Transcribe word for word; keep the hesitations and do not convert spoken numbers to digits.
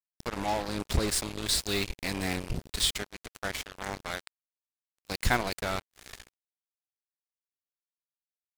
put them all in, place them loosely, and then distribute the pressure around by, like kind of like a